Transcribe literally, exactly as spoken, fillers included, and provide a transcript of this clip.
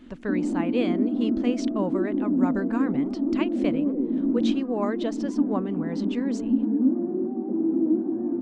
the furry side in, he placed over it a rubber garment, tight-fitting, which he wore just as a woman wears a jersey.